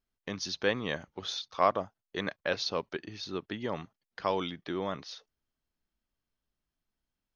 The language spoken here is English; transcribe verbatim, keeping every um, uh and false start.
in Hispania os Strata in Acerbium Caudilorum.